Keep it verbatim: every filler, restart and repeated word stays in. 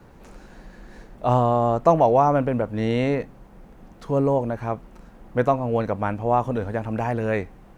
เอ่อต้องบอกว่ามันเป็นแบบนี้ทั่วโลกนะครับไม่ต้องกังวลกับมันเพราะว่าคนอื่นเขายังทำได้เลย